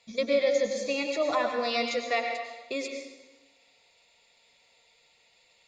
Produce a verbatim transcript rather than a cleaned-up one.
exhibit a substantial avalanche effect is